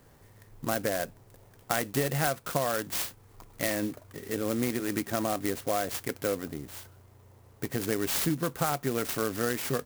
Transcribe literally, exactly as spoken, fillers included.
My bad. I did have cards, and it'll immediately become obvious why I skipped over these. Because they were super popular for a very short